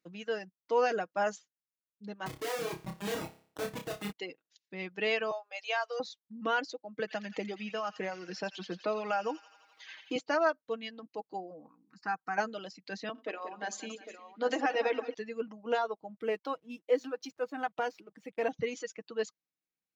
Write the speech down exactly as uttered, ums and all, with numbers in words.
llovido en toda La Paz demasiado, prácticamente febrero, mediados, marzo completamente llovido, ha creado desastres en todo lado. Y estaba poniendo un poco, estaba parando la situación, pero aún así no deja de ver lo que te digo, el nublado completo. Y es lo chistoso en La Paz, lo que se caracteriza es que tú ves